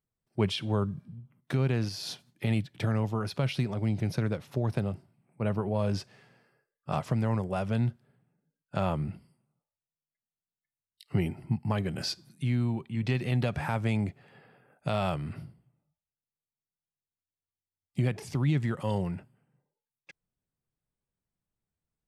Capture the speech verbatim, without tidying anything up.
which were good as any turnover, especially like when you consider that fourth and whatever it was uh, from their own eleven. Um, I mean, my goodness, you you did end up having, um, you had three of your own